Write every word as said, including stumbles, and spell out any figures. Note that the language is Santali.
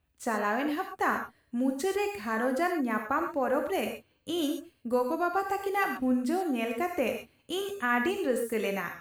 ᱪᱟᱞᱟᱣᱮᱱ ᱦᱟᱯᱛᱟ ᱢᱩᱪᱟᱹᱫ ᱨᱮ ᱜᱷᱟᱨᱚᱸᱡᱟᱱ ᱧᱟᱯᱟᱢ ᱯᱚᱨᱚᱵ ᱨᱮ ᱤᱧ ᱜᱚᱜᱚᱼᱵᱟᱵᱟ ᱛᱟᱹᱠᱤᱱᱟᱜ ᱵᱷᱩᱸᱡᱟᱹᱣ ᱧᱮᱞ ᱠᱟᱛᱮ ᱤᱧ ᱟᱹᱰᱤᱧ ᱨᱟᱹᱥᱠᱟᱹ ᱞᱮᱱᱟ ᱾